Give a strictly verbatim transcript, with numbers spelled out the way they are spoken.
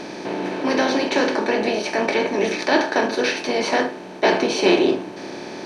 Мы должны четко предвидеть конкретный результат к концу шестьдесят пятой серии.